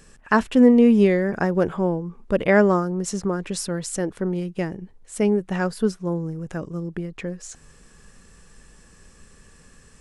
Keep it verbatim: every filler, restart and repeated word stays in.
After the new year, I went home, but ere long Missus Montresor sent for me again, saying that the house was lonely without little Beatrice.